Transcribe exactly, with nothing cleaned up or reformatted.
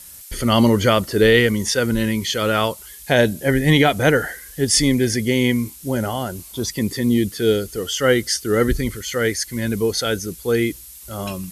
Phenomenal job today. I mean, seven innings, shutout, had everything. He got better. It seemed as the game went on, just continued to throw strikes, threw everything for strikes, commanded both sides of the plate. Um,